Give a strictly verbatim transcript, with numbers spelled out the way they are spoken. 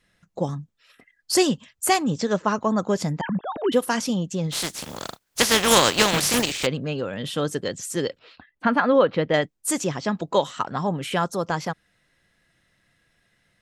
光。所以在你这个发光的过程当中，我就发现一件事情了，就是如果用心理学里面有人说这个是常常如果觉得自己好像不够好，然后我们需要做到像